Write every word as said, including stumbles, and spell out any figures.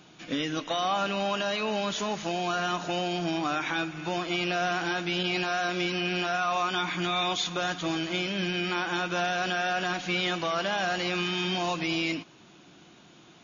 إذ قالوا ليوسف وأخوه أحب إلى أبينا منا ونحن عصبة إن أبانا لفي ضلال مبين